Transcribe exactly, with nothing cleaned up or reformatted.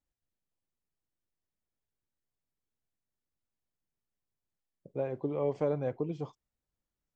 لا، هي كل اه فعلا هي كل شخص